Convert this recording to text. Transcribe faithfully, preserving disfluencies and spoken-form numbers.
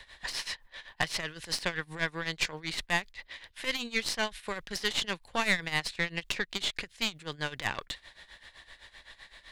I said with a sort of reverential respect. Fitting yourself for a position of choir master in a Turkish cathedral, no doubt.